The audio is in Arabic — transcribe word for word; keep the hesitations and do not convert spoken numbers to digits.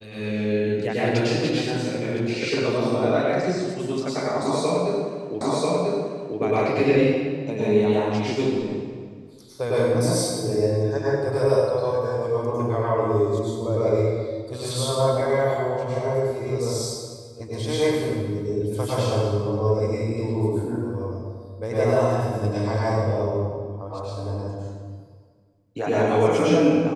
آآ يعني ما تشدّش نَفْسك، ما تدّيش كده ضغط، لأ ركّز واضبط نَفْسك على النقطة وبس، وبعد كده إيه، آآ يعني شوف ال طيب الناس يعني دايمًا كده بتقعد تقول إن هم بيرجعوا يثبتوا بقى إيه، كذا سنة بقى نجاح ومش عارف إيه، بس أنت شايف ال الفشل اللي هو إيه إيه دوره في الموضوع ده؟ بعيدًا عن حتّة النجاحات بقى وما حاولتش تعملها تاني. يعني هو الفشل